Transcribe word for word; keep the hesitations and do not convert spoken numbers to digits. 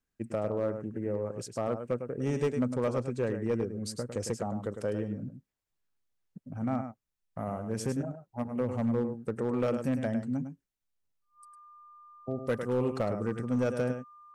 ये तार वार टूट गया हुआ स्पार्क प्लग। ये देख मैं थोड़ा सा तुझे आइडिया दे दूँ इसका कैसे काम करता है ये, है ना। हाँ जैसे ना हम लोग हम लोग पेट्रोल डालते हैं टैंक में, वो पेट्रोल कार्बोरेटर में जाता है,